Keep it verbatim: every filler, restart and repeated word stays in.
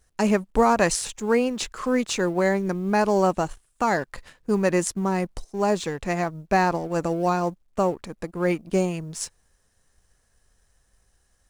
I have brought a strange creature wearing the metal of a Thark, whom it is my pleasure to have battle with a wild thoat at the great games."